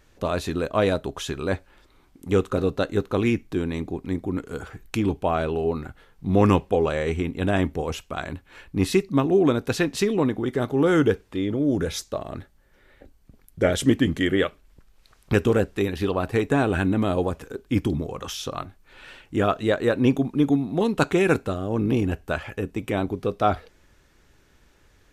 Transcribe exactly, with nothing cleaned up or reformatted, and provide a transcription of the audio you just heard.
taisille ajatuksille, jotka, tota, jotka liittyy niin kuin, niin kuin kilpailuun, monopoleihin ja näin poispäin, niin sitten mä luulen, että sen, silloin niin kuin ikään kuin löydettiin uudestaan tämä Smithin kirja, ja todettiin silloin, että hei, täällähän nämä ovat itumuodossaan. Ja, ja, ja niin, kuin, niin kuin monta kertaa on niin, että, että ikään kuin tota,